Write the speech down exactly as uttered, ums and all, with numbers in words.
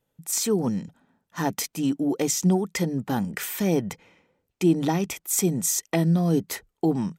hat die U S-Notenbank Fed den Leitzins erneut um